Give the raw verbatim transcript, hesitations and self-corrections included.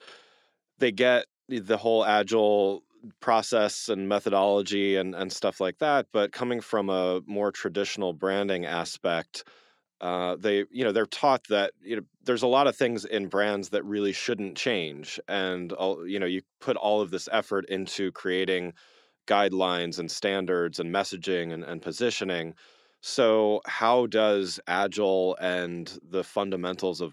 they get the whole agile process and methodology and, and stuff like that. But coming from a more traditional branding aspect, uh, they, you know, they're taught that, you know, there's a lot of things in brands that really shouldn't change. And, you know, you put all of this effort into creating guidelines and standards and messaging and, and positioning. So how does Agile and the fundamentals of